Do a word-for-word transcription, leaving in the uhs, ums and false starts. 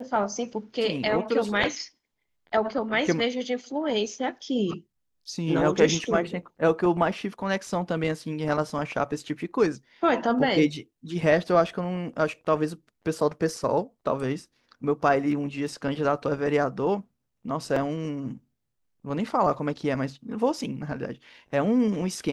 eu falo assim porque Sim, é outros... o que eu mais, é o que eu mais que... vejo de influência aqui. Sim, não é o que a gente mais tem, é o que eu mais tive conexão também, assim, em relação a chapa, esse tipo de coisa. Foi, também. Porque de, de resto, eu acho que eu não. Acho que talvez o pessoal do PSOL, talvez. Meu pai, ele um dia se candidatou a vereador. Nossa, é um. Não vou nem falar como é que é, mas vou sim, na realidade. É um, um esquema